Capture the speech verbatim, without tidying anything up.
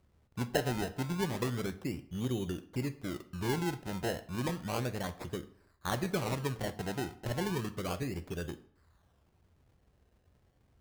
இத்தகைய புதிய நடைமுறைக்கு ஈரோடு, திருப்பூர், வேலூர் போன்ற இளம் மாநகராட்சிகள் அதிக ஆர்வம் காட்டுவது கவலை அளிப்பதாக இருக்கிறது.